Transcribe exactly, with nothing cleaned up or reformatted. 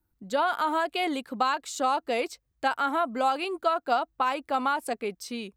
जँ अहाँकेँ लिखबाक शौक अछि तँ अहाँ ब्लॉगिंग कऽ कऽ पाइ कमा सकैत छी।